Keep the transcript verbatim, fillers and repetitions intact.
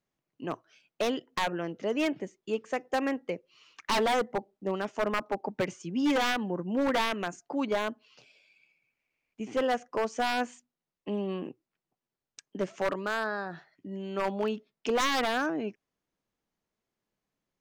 No, él habló entre dientes y exactamente habla de, po- de una forma poco percibida, murmura, masculla, dice las cosas mmm, de forma no muy clara,